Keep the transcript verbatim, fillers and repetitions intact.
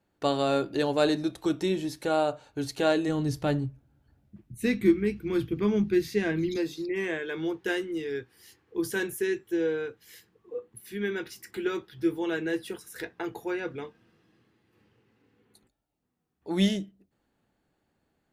par, euh, et on va aller de l'autre côté jusqu'à jusqu'à aller en Espagne. Tu sais que mec, moi je peux pas m'empêcher à m'imaginer euh, la montagne euh, au sunset, euh, fumer ma petite clope devant la nature, ça serait incroyable, hein. Oui,